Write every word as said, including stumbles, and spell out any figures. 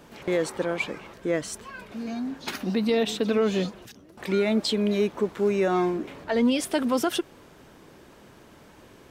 Jest drożej, jest. Będzie jeszcze drożej. Klienci mniej kupują. Ale nie jest tak, bo zawsze